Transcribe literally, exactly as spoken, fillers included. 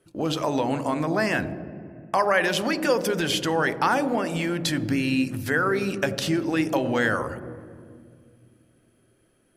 was alone on the land. All right, as we go through this story, I want you to be very acutely aware